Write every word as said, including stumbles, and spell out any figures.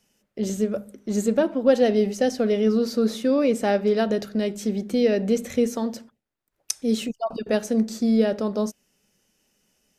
Je sais pas, je sais pas pourquoi j'avais vu ça sur les réseaux sociaux et ça avait l'air d'être une activité euh, déstressante. Et je suis le genre de personne qui a tendance.